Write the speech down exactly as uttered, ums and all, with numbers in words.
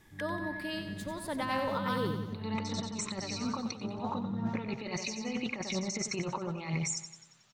तो मूंखे छो सॾायो आहे? Durante su administración continuó con una proliferación de edificaciones de estilo coloniales.